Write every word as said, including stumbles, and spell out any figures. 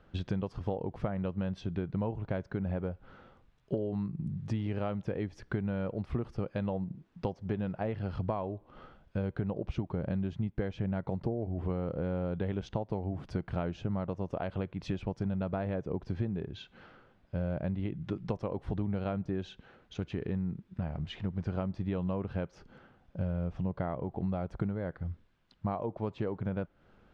is het in dat geval ook fijn dat mensen de, de mogelijkheid kunnen hebben om die ruimte even te kunnen ontvluchten en dan dat binnen een eigen gebouw uh, kunnen opzoeken. En dus niet per se naar kantoor hoeven, uh, de hele stad door hoeft te kruisen, maar dat dat eigenlijk iets is wat in de nabijheid ook te vinden is. Uh, en die, d- dat er ook voldoende ruimte is, zodat je in, nou ja, misschien ook met de ruimte die je al nodig hebt, uh, van elkaar ook om daar te kunnen werken. Maar ook wat je ook inderdaad